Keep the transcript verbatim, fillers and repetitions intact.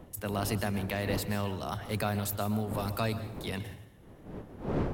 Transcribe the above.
Stellaan sitä, minkä edes me ollaan, eikä ainoastaan muu, vaan kaikkien.